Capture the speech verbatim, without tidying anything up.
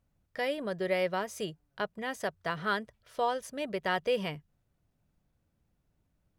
कई मदुरैवासी अपना सप्ताहांत फॉल्स में बिताते हैं।